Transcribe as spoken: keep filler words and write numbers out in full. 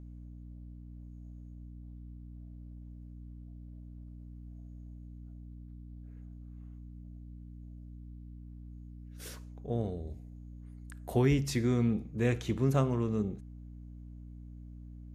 어, 거의 지금 내 기분상으로는